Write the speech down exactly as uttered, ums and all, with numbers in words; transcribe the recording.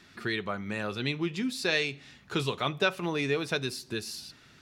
created by males. I mean, would you say, because look, I'm definitely, they always had this, this